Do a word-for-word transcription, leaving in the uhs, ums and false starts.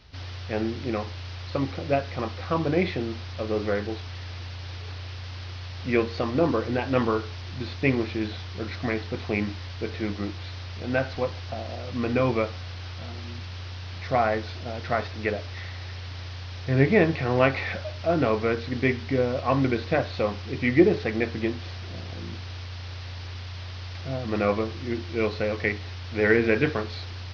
And, you know, some that kind of combination of those variables yields some number, and that number distinguishes or discriminates between the two groups. And that's what uh, MANOVA um, tries uh, tries to get at. And again, kind of like ANOVA, it's a big uh, omnibus test. So if you get a significant um, uh, MANOVA, you, it'll say, okay, there is a difference